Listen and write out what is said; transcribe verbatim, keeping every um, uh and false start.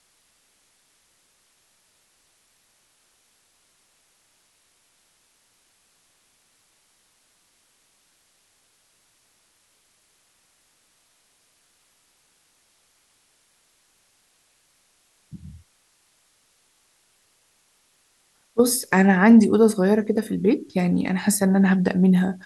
بص، انا عندي اوضه صغيره كده في البيت، يعني انا حاسه ان انا هبدا منها